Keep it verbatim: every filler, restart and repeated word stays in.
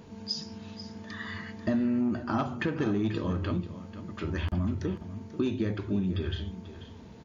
And after the late autumn, after the Hemanta, we get winter.